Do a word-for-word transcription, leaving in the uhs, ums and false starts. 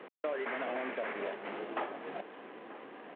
Sorry मैंने on कर दिया।